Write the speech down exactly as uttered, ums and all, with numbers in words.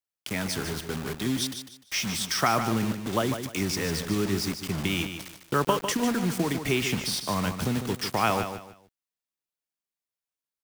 Cancer has been reduced. She's traveling. Life is as good as it can be. There are about two hundred forty patients on a clinical trial